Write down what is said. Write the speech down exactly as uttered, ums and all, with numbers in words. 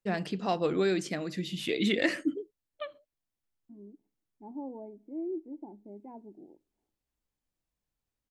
喜欢 K-pop， 如果有钱我就去学一学。嗯，然后我其实一直想学架子鼓。